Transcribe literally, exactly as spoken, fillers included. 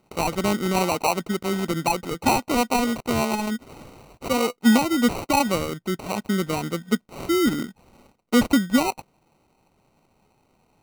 president, you know, like all the people you'd invite to a cocktail party and so on. So Marty discovered through talking to them that the key is to get